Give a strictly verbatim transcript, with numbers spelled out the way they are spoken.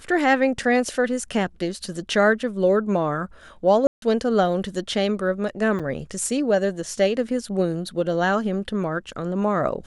After having transferred his captives to the charge of Lord Mar, Wallace went alone to the chamber of Montgomery to see whether the state of his wounds would allow him to march on the morrow.